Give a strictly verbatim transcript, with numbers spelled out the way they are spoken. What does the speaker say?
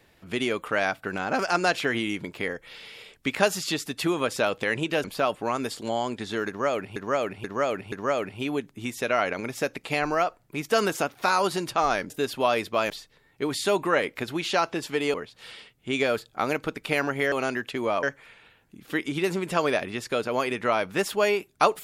Videocraft or not. I'm, I'm not sure he'd even care. Because it's just the two of us out there, and he does himself, we're on this long, deserted road, hit road, hit road, hit road. He would, he said, all right, I'm going to set the camera up. He's done this a thousand times. This is why he's by himself. It was so great, because we shot this video. He goes, I'm going to put the camera here in under two hours. He doesn't even tell me that. He just goes, I want you to drive this way, out